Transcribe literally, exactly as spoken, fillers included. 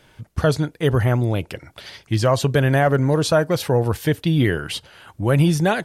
President Abraham Lincoln. He's also been an avid motorcyclist for over fifty years. When he's not